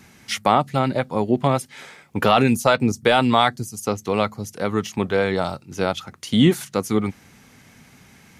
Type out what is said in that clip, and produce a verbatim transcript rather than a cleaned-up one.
Sparplan-App Europas. Und gerade in Zeiten des Bärenmarktes ist das Dollar-Cost-Average-Modell ja sehr attraktiv. Dazu würde